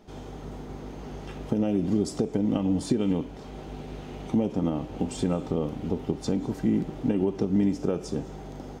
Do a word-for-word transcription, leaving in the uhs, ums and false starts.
в една или друга степен анонсирани от кмета на общината доктор Ценков и неговата администрация.